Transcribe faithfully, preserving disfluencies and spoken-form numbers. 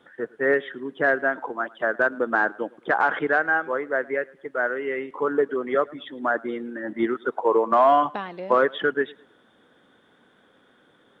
سه شروع کردن کمک کردن به مردم که اخیراً هم با این وضعیتی که برای کل دنیا پیش اومد این ویروس کرونا باعث شده